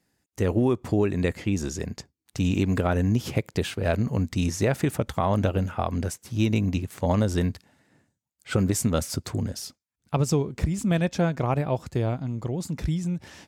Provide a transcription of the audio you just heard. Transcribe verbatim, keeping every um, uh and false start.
der Ruhepol in der Krise sind, die eben gerade nicht hektisch werden und die sehr viel Vertrauen darin haben, dass diejenigen, die vorne sind, schon wissen, was zu tun ist. Aber so Krisenmanager, gerade auch der an großen Krisen,